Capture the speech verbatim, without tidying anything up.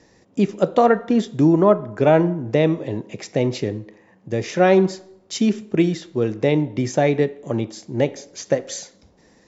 If authorities do not grant them an extension, the shrine's chief priest will then decided on its next steps